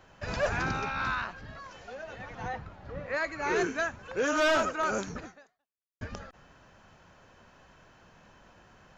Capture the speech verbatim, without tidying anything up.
ايه يا جدعان ده؟ ايه ده؟